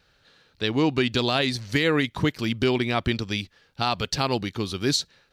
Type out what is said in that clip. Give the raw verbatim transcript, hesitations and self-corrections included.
There will be delays very quickly building up into the Harbour Tunnel because of this.